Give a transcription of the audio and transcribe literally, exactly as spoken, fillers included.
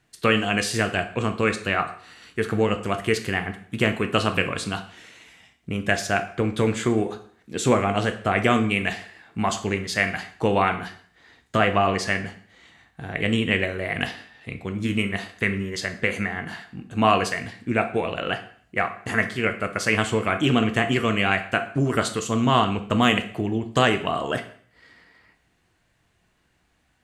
Toinen aine sisältää osan toista, jotka vuorottavat keskenään ikään kuin tasaveroisina. Niin tässä Dong Zhongshu suoraan asettaa Yangin maskuliinisen, kovan, taivaallisen ja niin edelleen niin kuin Yinin feminiinisen, pehmeän, maallisen yläpuolelle. Ja hän kirjoittaa tässä ihan suoraan ilman mitään ironiaa, että uurastus on maan, mutta maine kuuluu taivaalle.